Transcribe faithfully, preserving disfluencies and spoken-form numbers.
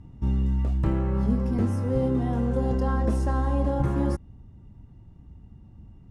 You can swim in the dark side of your